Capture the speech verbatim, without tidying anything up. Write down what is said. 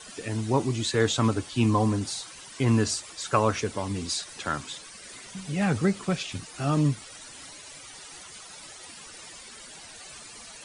And what would you say are some of the key moments in this scholarship on these terms? Yeah, great question. Um,